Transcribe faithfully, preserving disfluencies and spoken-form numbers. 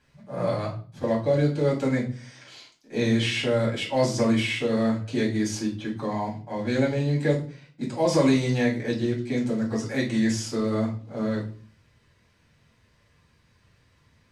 fel akarja tölteni, és, és azzal is kiegészítjük a, a véleményünket. Itt az a lényeg egyébként ennek az egész